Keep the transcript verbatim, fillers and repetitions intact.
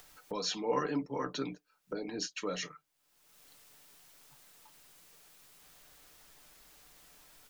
was more important than his treasure.